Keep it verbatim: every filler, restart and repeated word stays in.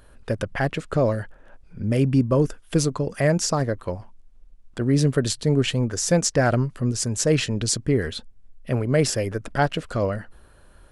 that the patch of color may be both physical and psychical, the reason for distinguishing the sense datum from the sensation disappears, and we may say that the patch of color